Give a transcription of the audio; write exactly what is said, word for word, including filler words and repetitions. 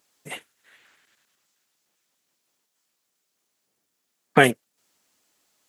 ね。はい。